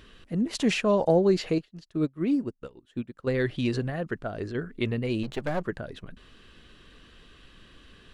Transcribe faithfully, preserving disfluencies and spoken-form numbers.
And Mister Shaw always hastens to agree with those who declare he is an advertiser in an age of advertisement.